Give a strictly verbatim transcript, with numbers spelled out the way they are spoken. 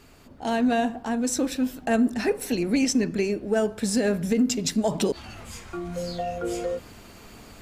I'm a, I'm a sort of, um, hopefully reasonably well-preserved vintage model.